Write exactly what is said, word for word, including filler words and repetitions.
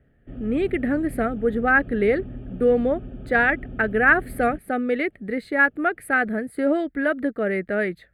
नीक ढङ्गसँ बुझबाक लेल डोमो, चार्ट आ ग्राफ सँ सम्मिलित दृश्यात्मक साधन सेहो उपलब्ध करैत अछि।